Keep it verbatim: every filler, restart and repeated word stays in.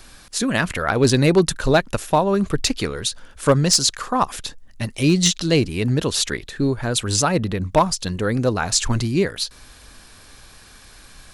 Soon after, I was enabled to collect the following particulars from Missus Croft, an aged lady in Middle Street who has resided in Boston during the last twenty years.